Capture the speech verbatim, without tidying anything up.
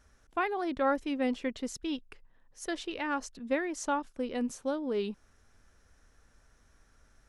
Finally, Dorothy ventured to speak, so she asked very softly and slowly,